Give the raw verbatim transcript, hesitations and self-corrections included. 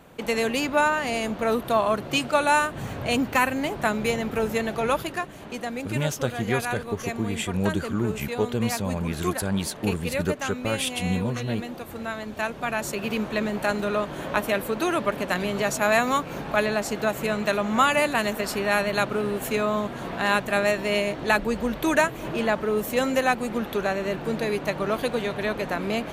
Aceite de oliva, en productos hortícolas, en carne, también en producción ecológica. W miastach i wioskach poszukuje się młodych ludzi, potem są oni zrzucani z urwisk do przepaści. Nie można ich... fundamental para seguir implementándolo hacia el futuro, porque también ya sabemos cuál es la situación de los mares, la necesidad de la producción a través de la acuicultura y la producción de la acuicultura desde el punto de vista ecológico, yo creo que también